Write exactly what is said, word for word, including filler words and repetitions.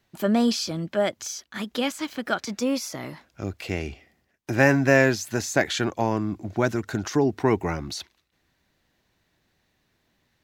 information, but I guess I forgot to do so. OK. Then there's the section on weather control programmes.